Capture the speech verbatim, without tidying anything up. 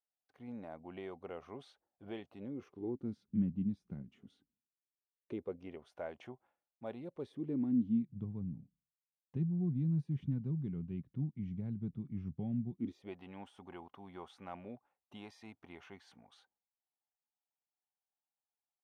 Skryne gulėjo gražus, veltinių išklotas medinis stalčius. Kai pagyriau stalčių, Marija pasiūlė man jį dovanų. Tai buvo vienas iš nedaugelio daiktų išgelbėtų iš bombų ir sviedinių sugriautų jos namų tiesiai priešais mus.